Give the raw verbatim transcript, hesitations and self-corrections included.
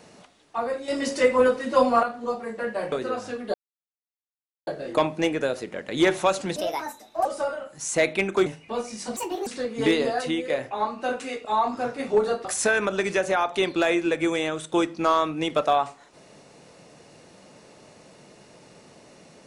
अगर ये मिस्टेक हो जाती तो हमारा पूरा प्रिंटर डेड हो जाएगा। कंपनी की तरफ से डाटा ये फर्स्ट मिस्टेक है। तो सर सेकंड कोई ठीक है आम करके आम करके हो जाता अक्सर, मतलब कि जैसे आपके एम्प्लॉइज लगे हुए हैं उसको इतना नहीं पता